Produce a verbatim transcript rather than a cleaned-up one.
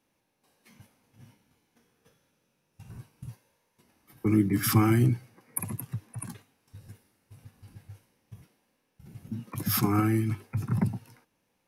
I'm going to define define